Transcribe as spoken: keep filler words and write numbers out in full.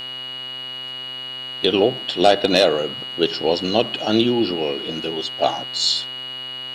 He looked like an Arab, which was not unusual in those parts.